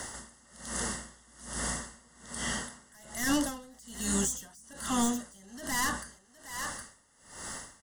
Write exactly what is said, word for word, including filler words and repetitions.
I am going to use just the comb in the back.